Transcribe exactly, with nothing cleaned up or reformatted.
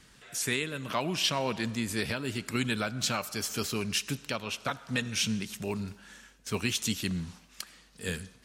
Seelen rausschaut in diese herrliche grüne Landschaft, das für so einen Stuttgarter Stadtmenschen, ich wohne so richtig im äh,